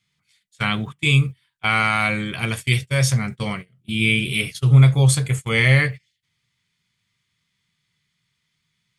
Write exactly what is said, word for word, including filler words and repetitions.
San Agustín, al, a la fiesta de San Antonio. Y eso es una cosa que fue